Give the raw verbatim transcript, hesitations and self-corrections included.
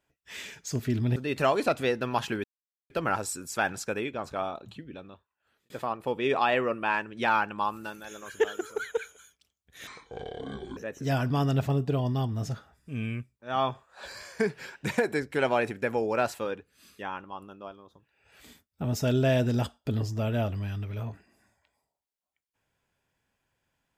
Så filmen är... Det är ju tragiskt att vi, de har slutat med det här svenska. Det är ju ganska kul ändå. Det fan får vi ju Iron Man, Järnmannen eller något sånt där. Liksom. Järnmannen är fan ett bra namn alltså. Mm. Ja. det, det skulle vara typ det våras för Järnmannen då eller något sånt. Ja, men så här läderlappen och sådär, det hade man ju ändå vilja ha.